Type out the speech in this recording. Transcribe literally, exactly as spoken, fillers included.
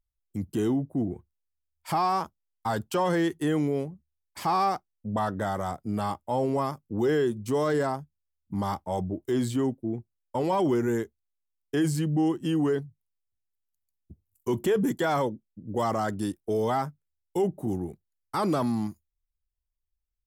nke ukwuu. Ha achọghị ịnwụ, ha gbagara n'ọnwa wee jụọ ya ma ọ bụ eziokwu. Ọnwa were ezigbo iwe. Oke bekee ahụ gwara gị ụgha, o kwuru, ana m